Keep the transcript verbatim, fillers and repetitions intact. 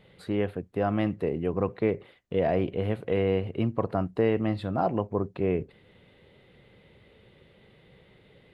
Sí, efectivamente. Yo creo que eh, ahí es, es importante mencionarlo porque